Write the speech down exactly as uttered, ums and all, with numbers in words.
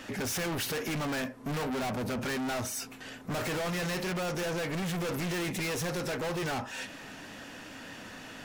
Sve što imаме многу работа пред нас. Македонија не треба да ја загрижува две илјади и триесетата година.